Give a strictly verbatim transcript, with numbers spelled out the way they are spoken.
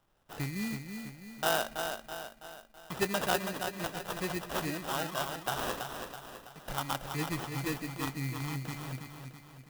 Äh, ich will mal sagen, ich kann mal